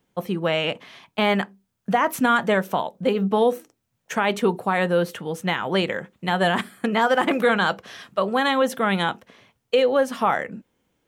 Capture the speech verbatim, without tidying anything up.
healthy way. And that's not their fault. They've both tried to acquire those tools now, later, now that I, now that I'm grown up. But when I was growing up, it was hard.